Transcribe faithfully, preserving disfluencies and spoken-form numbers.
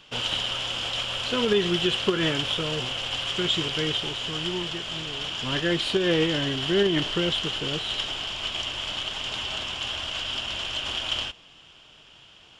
Some of these we just put in, so especially the basils, so you will get more. Like I say, I am very impressed with this.